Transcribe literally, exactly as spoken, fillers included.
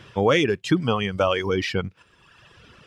oh eight, a two million valuation.